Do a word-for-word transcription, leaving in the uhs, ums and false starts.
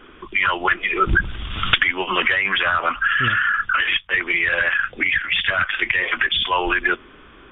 you know, when you know, we won the games out, and yeah. I just say we, uh, we we started the game a bit slowly.